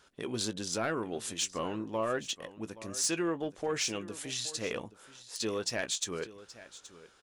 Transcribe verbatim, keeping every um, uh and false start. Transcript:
It was a desirable fishbone, large, with a considerable portion of the fish's tail still attached to it.